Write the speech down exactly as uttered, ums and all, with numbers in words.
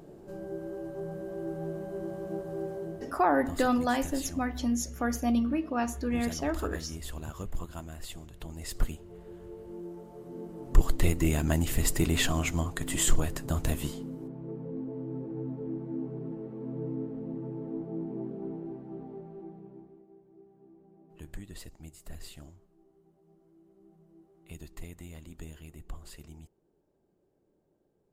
The court don't license merchants for sending requests to their servers. Sur la reprogrammation de ton esprit pour t'aider à manifester les changements que tu souhaites dans ta vie. Le but de cette méditation est de t'aider à libérer des pensées limitées.